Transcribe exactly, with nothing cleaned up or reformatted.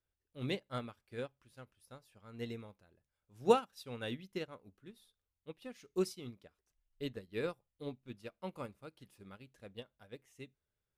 on met un marqueur plus un plus un sur un élémental. Voir si on a huit terrains ou plus, on pioche aussi une carte. Et d'ailleurs, on peut dire encore une fois qu'il se marie très bien avec ses